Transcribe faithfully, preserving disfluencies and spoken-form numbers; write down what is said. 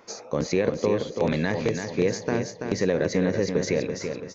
conciertos, homenajes, fiestas y celebraciones especiales.